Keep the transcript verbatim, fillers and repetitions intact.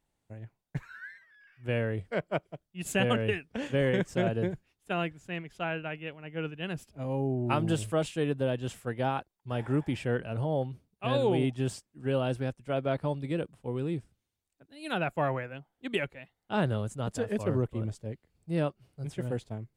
Are you? Very. You sounded very, very excited. Sound like the same excited I get when I go to the dentist. Oh. I'm just frustrated that I just forgot my groupie shirt at home. And oh. we just realized we have to drive back home to get it before we leave. You're not that far away, though. You'll be okay. I know. It's not it's that a, far. It's a rookie mistake. Yep. That's it's your right. first time.